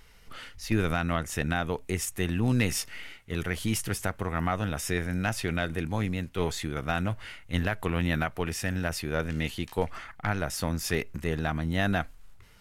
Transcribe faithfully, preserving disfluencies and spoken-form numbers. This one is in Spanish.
Ciudadano al Senado este lunes. El registro está programado en la sede nacional del Movimiento Ciudadano en la colonia Nápoles, en la Ciudad de México, a las once de la mañana.